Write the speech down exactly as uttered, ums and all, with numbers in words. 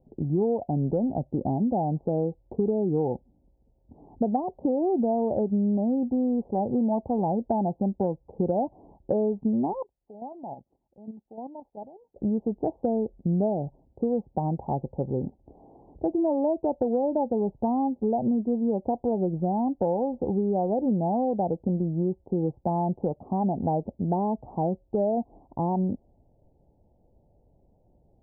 yo ending at the end and say 그래요. But that too, though it may be slightly more polite than a simple 그래, is not formal. In formal settings, you should just say 네 to respond positively. Taking a look at the word as a response, let me give you a couple of examples. We already know that it can be used to respond to a comment like 나 갈게, um,